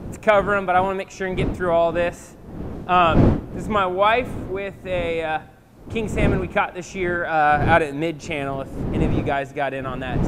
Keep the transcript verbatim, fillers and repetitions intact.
to cover them, but I want to make sure and get through all this. Um, this is my wife with a uh, king salmon we caught this year uh, out at Mid Channel, if any of you guys got in on that.